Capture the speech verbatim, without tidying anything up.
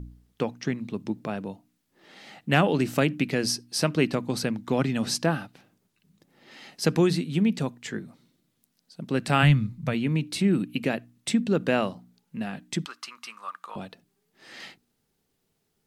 Doctrine Blue Book Bible. Now uli fight because sample toko sem godino stap. Suppose yumi talk true. Sample time by yumi too I got tuple bell na tuple ting ting lon God.